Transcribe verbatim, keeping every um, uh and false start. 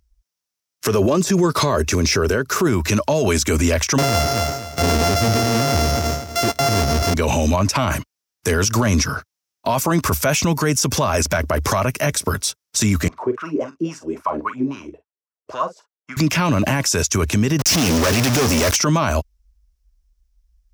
For the ones who work hard to ensure their crew can always go the extra mile and go home on time, there's Grainger, offering professional-grade supplies backed by product experts so you can quickly and easily find what you need. Plus, you can count on access to a committed team ready to go the extra mile